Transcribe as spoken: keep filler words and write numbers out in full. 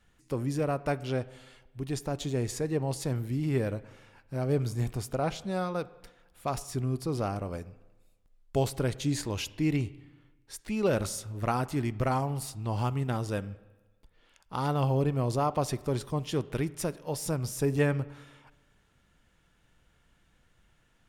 To vyzerá tak, že bude stačiť aj sedem osem výhier. Ja viem, znie to strašne, ale fascinujúco zároveň. Postreh číslo štyri. Steelers vrátili Browns nohami na zem. Áno, hovoríme o zápase, ktorý skončil tridsaťosem sedem.